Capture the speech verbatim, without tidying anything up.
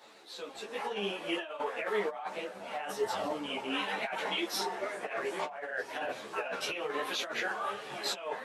So typically, you know, every rocket has its own unique attributes that require kind of uh, tailored infrastructure. So